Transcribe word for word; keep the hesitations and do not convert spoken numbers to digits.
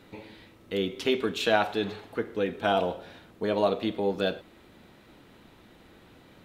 A tapered shafted quick blade paddle. We have a lot of people that